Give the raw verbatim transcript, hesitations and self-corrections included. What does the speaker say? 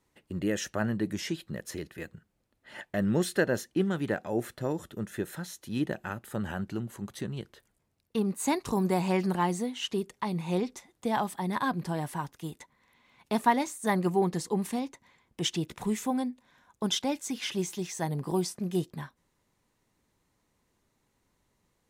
in der spannende Geschichten erzählt werden. Ein Muster, das immer wieder auftaucht und für fast jede Art von Handlung funktioniert. Im Zentrum der Heldenreise steht ein Held, der auf eine Abenteuerfahrt geht. Er verlässt sein gewohntes Umfeld, besteht Prüfungen und stellt sich schließlich seinem größten Gegner.